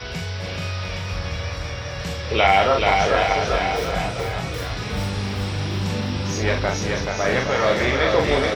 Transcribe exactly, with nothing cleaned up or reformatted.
Claro, claro, claro, claro. Sí, acá sí, acá vaya, pero aquí me comunico.